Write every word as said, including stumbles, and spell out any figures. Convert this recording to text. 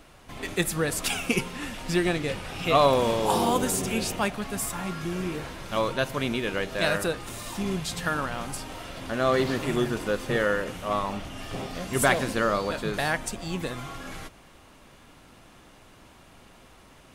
It's risky because you're gonna get hit. Oh. Oh, the stage spike with the side B. Oh, that's what he needed right there. Yeah, that's a huge turnaround. I know. Even if he loses this here, um, you're back so, to zero, which is back to even.